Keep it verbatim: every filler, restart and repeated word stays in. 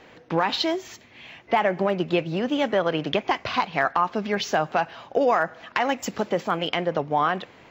brushes that are going to give you the ability to get that pet hair off of your sofa, or I like to put this on the end of the wand